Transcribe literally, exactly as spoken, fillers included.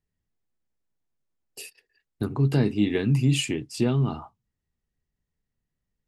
能够代替人体血浆啊？